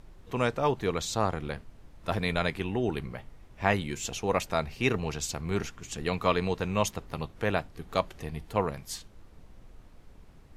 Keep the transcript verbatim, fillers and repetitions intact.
Tuneet autiolle saarelle, tai niin ainakin luulimme, häijyssä suorastaan hirmuisessa myrskyssä, jonka oli muuten nostattanut pelätty kapteeni Torrance.